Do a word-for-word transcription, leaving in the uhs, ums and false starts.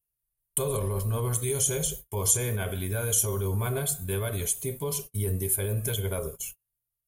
Todos los nuevos dioses poseen habilidades sobrehumanas de varios tipos y en diferentes grados.